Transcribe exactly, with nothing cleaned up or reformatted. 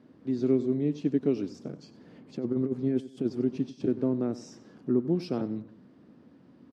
i zrozumieć i wykorzystać. Chciałbym również zwrócić się do nas, Lubuszan,